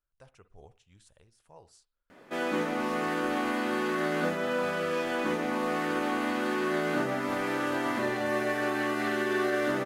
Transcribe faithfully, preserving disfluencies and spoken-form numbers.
That report, you say, is false.